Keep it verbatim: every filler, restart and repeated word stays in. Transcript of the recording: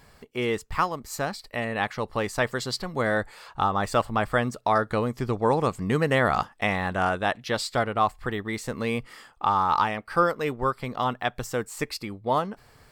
is Palimpsest, an actual play cipher system where uh, myself and my friends are going through the world of Numenera, and uh, that just started off pretty recently. Uh, I am currently working on episode sixty-one.